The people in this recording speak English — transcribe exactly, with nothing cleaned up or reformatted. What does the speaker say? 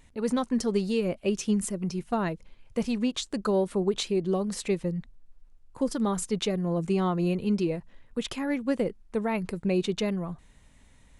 It was not until the year eighteen seventy-five that he reached the goal for which he had long striven. Quartermaster General of the Army in India, which carried with it the rank of Major General.